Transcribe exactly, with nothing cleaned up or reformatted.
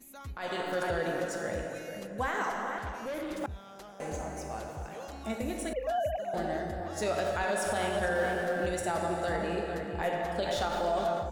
I did it for thirty. It's great. Wow. Where do you find it on Spotify? I think it's like winner. So if I was playing her newest album, thirty, I'd click shuffle.